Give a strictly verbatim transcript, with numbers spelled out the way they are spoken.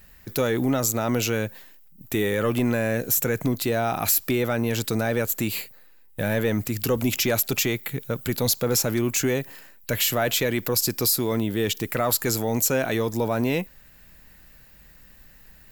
Je to aj u nás známe, že tie rodinné stretnutia a spievanie, že to najviac tých, ja neviem, tých drobných čiastočiek pri tom speve sa vylučuje, tak Švajčiari proste to sú oni, vieš, tie krávské zvonce a jodlovanie.